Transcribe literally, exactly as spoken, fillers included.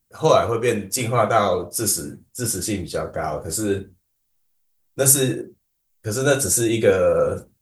后来会变进化到致死致死性比较高，可是那是可是那只是一个